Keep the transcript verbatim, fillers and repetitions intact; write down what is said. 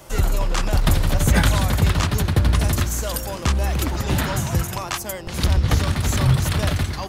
Turn, it's time to show you some respect. I